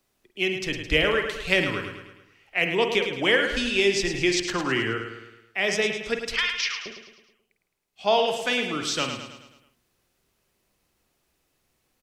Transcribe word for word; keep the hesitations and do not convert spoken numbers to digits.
into Derrick Henry and look at where he is in his career as a potential Hall of Famer someday.